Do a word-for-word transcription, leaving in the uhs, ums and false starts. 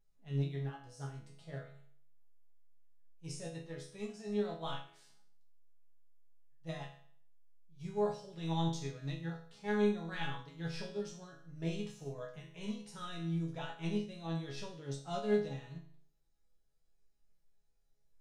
and that you're not designed to carry. He said that there's things in your life that you are holding on to and that you're carrying around, that your shoulders weren't made for, and anytime you've got anything on your shoulders other than